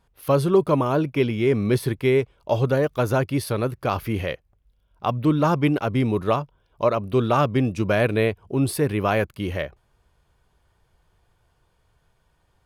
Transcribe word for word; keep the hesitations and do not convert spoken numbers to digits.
فضل و کمال کے لیے مصر کے عہدۂ قضا کی سند کافی ہے، عبد اللہ بن ابی مرہ اور عبد اللہ بن جبیر نے ان سے روایت کی ہے۔